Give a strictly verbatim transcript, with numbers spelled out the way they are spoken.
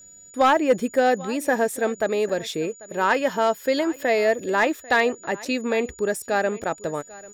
द्व्यधिक द्विसहस्रं तमे वर्षे रायः फिल्म् फेयर् लैफ् टैम् अचीवमेण्ट् पुरस्कारं प्राप्तवान्।